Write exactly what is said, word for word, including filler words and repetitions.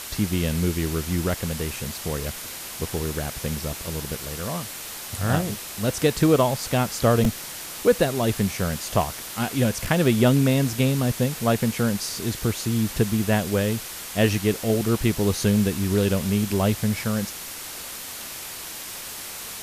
T V and movie review recommendations for you before we wrap things up a little bit later on. All right. Uh, let's get to it all, Scott, starting with that life insurance talk. Uh, you know, it's kind of a young man's game, I think. Life insurance is perceived to be that way. As you get older, people assume that you really don't need life insurance.